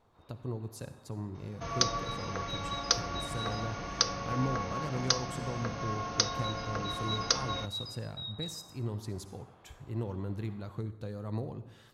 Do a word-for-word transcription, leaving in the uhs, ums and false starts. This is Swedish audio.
på något sätt som är sjuka för kanske cancer eller är mobbade. Men vi har också de på, på campen som är allra så att säga bäst inom sin sport. I normen dribbla, skjuta, göra mål.